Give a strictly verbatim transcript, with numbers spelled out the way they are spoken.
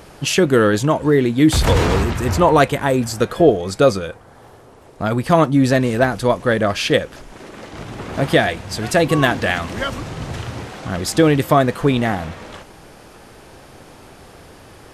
sugar is not really useful. It's not like it aids the cause, does it? Like, we can't use any of that to upgrade our ship. Okay, so we've taken that down. Alright, we still need to find the Queen Anne.